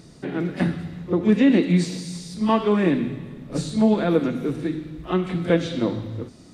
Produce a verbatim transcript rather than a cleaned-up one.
And, but within it, you smuggle in a small element of the unconventional.